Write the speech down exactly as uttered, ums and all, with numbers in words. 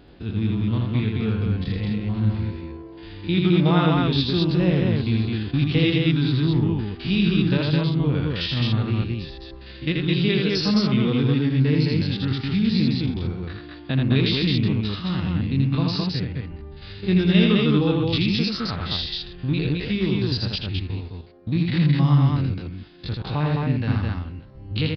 that we will not be a burden to any one of you. Even while we were still there with you, we gave this rule: he who does not work shall not eat. Yet we hear that some of you are living in laziness, refusing to work, and wasting your time in gossiping. In the name of the Lord Jesus Christ, we appeal to such people. We command them to quieten down, get